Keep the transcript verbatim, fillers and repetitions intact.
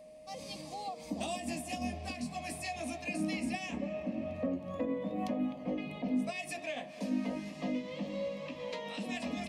Давайте сделаем так, чтобы стены затряслись, а? Знаете трек? А значит, вы...